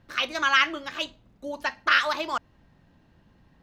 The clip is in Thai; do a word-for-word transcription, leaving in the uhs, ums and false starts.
ใครที่จะมาร้านมึงให้กูจัดตาไว้ให้หมด